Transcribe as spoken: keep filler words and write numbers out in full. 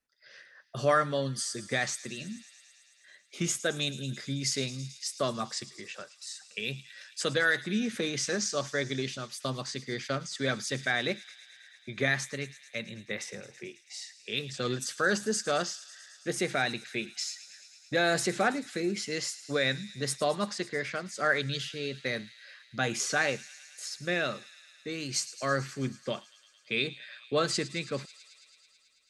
hormones gastrin, histamine increasing stomach secretions. Okay, so there are three phases of regulation of stomach secretions. We have cephalic, gastric, and intestinal phase. Okay, so let's first discuss the cephalic phase. The cephalic phase is when the stomach secretions are initiated by sight, smell, taste, or food thought. Okay, once you think of